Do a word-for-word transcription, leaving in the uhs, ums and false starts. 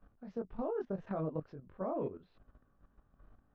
I suppose that's how it looks in prose.